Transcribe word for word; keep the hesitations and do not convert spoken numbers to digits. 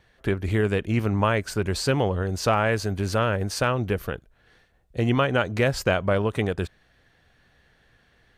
to hear that even mics that are similar in size and design sound different. And you might not guess that by looking at the